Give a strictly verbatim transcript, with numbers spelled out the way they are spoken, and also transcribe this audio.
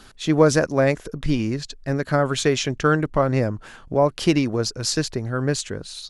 She was at length appeased, and the conversation turned upon him while Kitty was assisting her mistress.